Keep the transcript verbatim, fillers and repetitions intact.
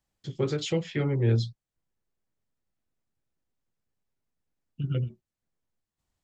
Se fosse assistir um filme mesmo. Uhum.